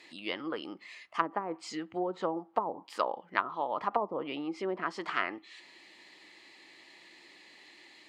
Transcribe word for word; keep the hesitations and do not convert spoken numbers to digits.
袁林他在直播中暴走，然后他暴走的原因是因为他是谈